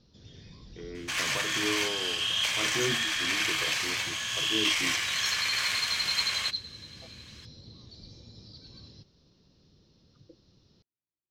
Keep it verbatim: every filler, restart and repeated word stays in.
Eh, y fue un partido, partido dificilito, por así decirlo, partido difícil.